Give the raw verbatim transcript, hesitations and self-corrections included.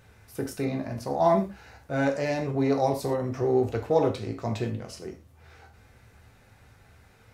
sixteen and so on. Uh, and we also improve the quality continuously.